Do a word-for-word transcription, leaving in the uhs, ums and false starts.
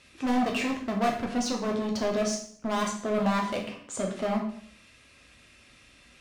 learn the truth of what Professor Woodley told us last Thulamafic, said Phil.